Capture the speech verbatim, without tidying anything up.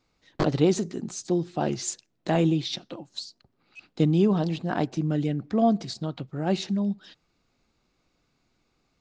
but residents still face daily shutoffs. The new one hundred eighty million plant is not operational